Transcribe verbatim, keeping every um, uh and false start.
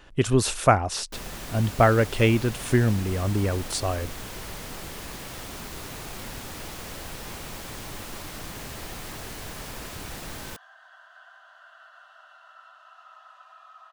It was fast and barricaded firmly on the outside.